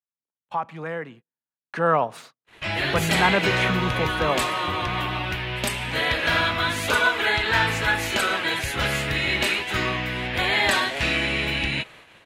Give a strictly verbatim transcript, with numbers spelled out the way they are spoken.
popularity, girls, but none of it truly fulfilled.